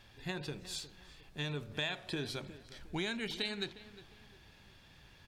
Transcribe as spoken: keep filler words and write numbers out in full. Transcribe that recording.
repentance and of baptism. We understand that